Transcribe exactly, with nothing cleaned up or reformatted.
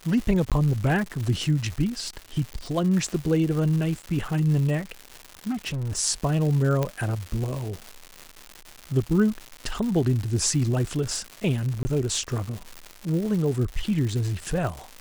Leaping upon the back of the huge beast, he plunged the blade of a knife behind the neck, matching the spinal marrow at a blow. The brute tumbled into the sea lifeless and without a struggle, rolling over Peters as he fell,